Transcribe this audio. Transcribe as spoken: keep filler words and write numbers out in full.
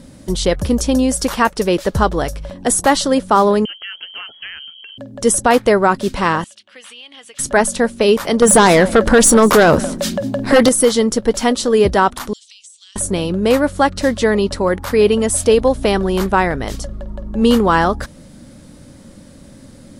continues to captivate the public, especially following. Despite their rocky past, Chrisean has expressed her faith and desire for personal growth. Her decision to potentially adopt Blueface's last name may reflect her journey toward creating a stable family environment. Meanwhile,